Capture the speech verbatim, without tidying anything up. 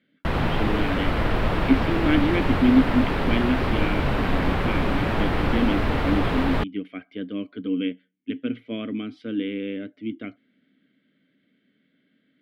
E se immagina che quindi appunto quella sia la base, poi ovviamente quando sono video fatti ad hoc dove le performance, le attività